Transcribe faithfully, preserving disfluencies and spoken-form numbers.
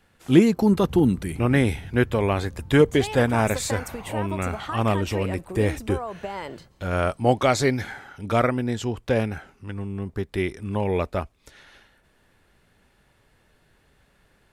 Liikuntatunti. No niin, nyt ollaan sitten työpisteen ääressä. On analysoinnit tehty. Äh, mokasin Garminin suhteen. Minun piti nollata